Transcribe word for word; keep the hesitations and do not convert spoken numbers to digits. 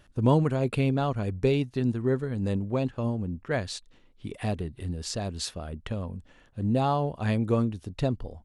The moment I came out, I bathed in the river and then went home and dressed," he added in a satisfied tone. "And now I am going to the temple.